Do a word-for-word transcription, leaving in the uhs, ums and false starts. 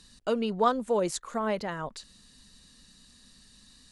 Only one voice cried out.